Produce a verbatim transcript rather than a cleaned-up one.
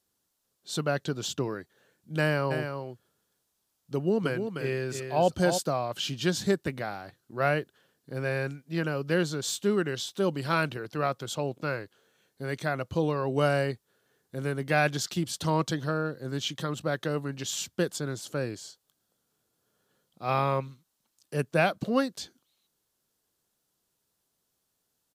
So back to the story. Now, now the woman, the woman is, is all pissed all... off. She just hit the guy, right? And then, you know, there's a stewardess still behind her throughout this whole thing. And they kind of pull her away. And then the guy just keeps taunting her. And then she comes back over and just spits in his face. Um, at that point,